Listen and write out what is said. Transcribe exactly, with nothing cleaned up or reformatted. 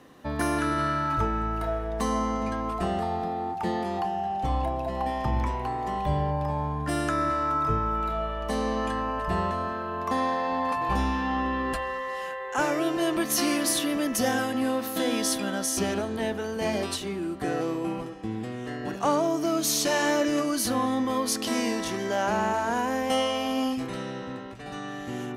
Tears streaming down your face when I said I'll never let you go. When all those shadows almost killed your light,